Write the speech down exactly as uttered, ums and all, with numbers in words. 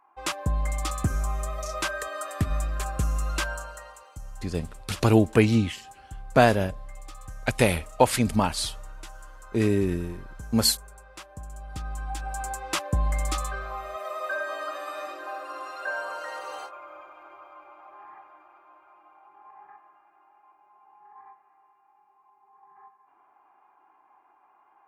Dizem, preparou o país para, até ao fim de março, uma...